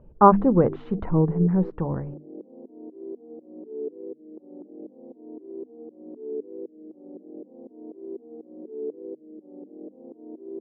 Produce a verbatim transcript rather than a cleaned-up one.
after which she told him her story.